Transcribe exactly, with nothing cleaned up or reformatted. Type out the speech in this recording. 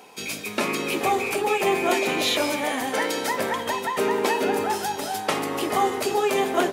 Que bom que mulher pode chorar.